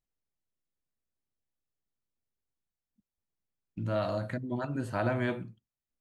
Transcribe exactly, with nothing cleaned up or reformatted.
ده كان مهندس عالمي يا ابني.